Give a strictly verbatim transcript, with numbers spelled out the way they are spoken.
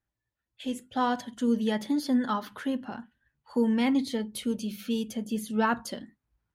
His plot drew the attention of Creeper, who managed to defeat Disruptor.